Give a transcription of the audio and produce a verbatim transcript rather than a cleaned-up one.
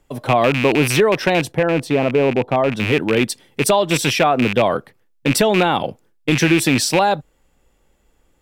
card, but with zero transparency on available cards and hit rates, it's all just a shot in the dark. Until now, introducing Slab